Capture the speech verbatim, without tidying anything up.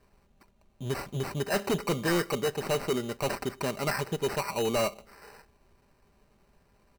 مش مش متأكد قد ايه قد ايه تسلسل النقاش كيف كان، انا حكيته صح او لا.